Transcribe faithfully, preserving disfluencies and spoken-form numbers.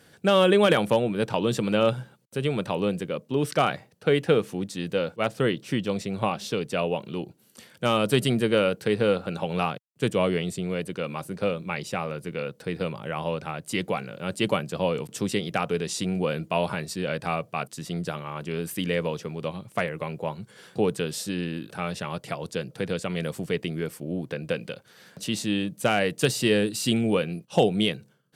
那另外两封我们在讨论什么呢？最近我们讨论这个 Blue Sky 推特扶植的 Web 三 去中心化社交网络。那最近这个推特很红啦，最主要原因是因为这个马斯克买下了这个推特嘛，然后他接管了，然后接管之后有出现一大堆的新闻，包含是哎他把执行长啊，就是 C level 全部都 fire 光光，或者是他想要调整推特上面的付费订阅服务等等的。其实在这些新闻后面